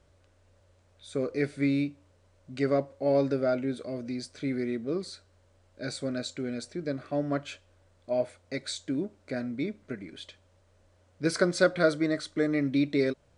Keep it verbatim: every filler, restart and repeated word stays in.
So if we give up all the values of these three variables, S one, S two and S three, then how much of X two can be produced? This concept has been explained in detail